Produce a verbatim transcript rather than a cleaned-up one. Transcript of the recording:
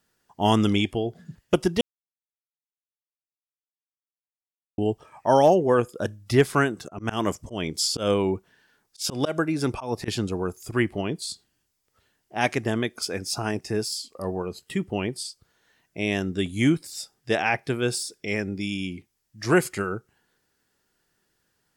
on the meeple, but the are all worth a different amount of points. So celebrities and politicians are worth three points. Academics and scientists are worth two points. And the youths, the activists, and the drifter